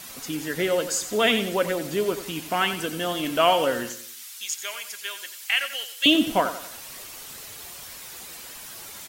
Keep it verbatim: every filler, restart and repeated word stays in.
It's easier. He'll explain what he'll do if he finds a million dollars. He's going to build an edible theme park.